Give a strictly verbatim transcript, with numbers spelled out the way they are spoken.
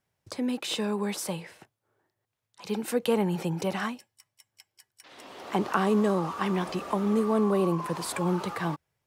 To make sure we're safe. I didn't forget anything, did I? And I know I'm not the only one waiting for the storm to come.